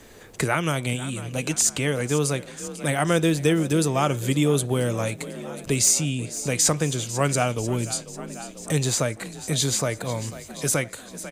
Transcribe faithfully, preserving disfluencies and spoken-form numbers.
Cause I'm not gonna eat. Like it's scary. Like there was like, like I remember there's there there was a lot of videos where like they see like something just runs out of the woods, and just like it's just like um it's like